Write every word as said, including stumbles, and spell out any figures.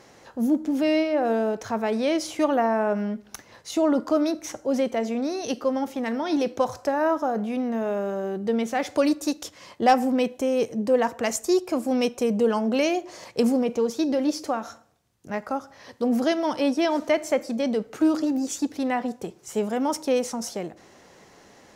Vous pouvez euh, travailler sur, la, sur le comics aux États-Unis et comment finalement il est porteur d'une, euh, de messages politiques. Là, vous mettez de l'art plastique, vous mettez de l'anglais et vous mettez aussi de l'histoire. D'accord? Donc vraiment, ayez en tête cette idée de pluridisciplinarité. C'est vraiment ce qui est essentiel.